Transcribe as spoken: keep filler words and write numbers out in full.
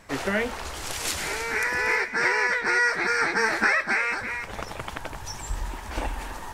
You trying?